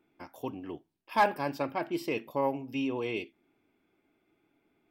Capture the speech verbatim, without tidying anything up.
คนลุกผ่านการสัมภาษณ์พิเศษของ วี โอ เอ